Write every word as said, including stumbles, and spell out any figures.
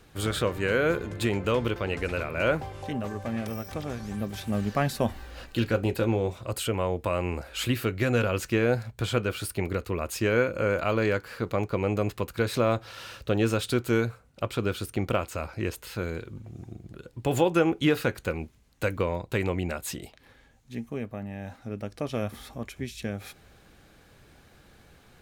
W Rzeszowie. Dzień dobry, panie generale. Dzień dobry, panie redaktorze. Dzień dobry, szanowni państwo. Kilka dni temu otrzymał pan szlify generalskie. Przede wszystkim gratulacje, ale jak pan komendant podkreśla, to nie zaszczyty, a przede wszystkim praca jest powodem i efektem tego, tej nominacji. Dziękuję, panie redaktorze. Oczywiście